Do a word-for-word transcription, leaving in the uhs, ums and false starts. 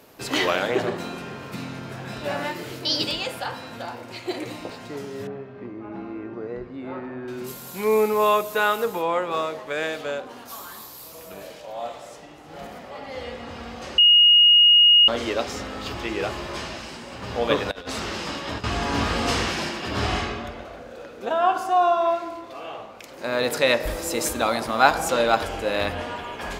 Skojar jag igen? Eating is such. Moonwalk down the boardwalk, baby. Han giras, tjugofyra. Och väldigt nervös. Love song! De tre siste dagene som har vært, så har vi vært eh,